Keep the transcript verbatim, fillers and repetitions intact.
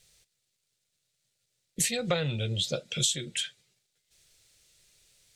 If he abandons that pursuit,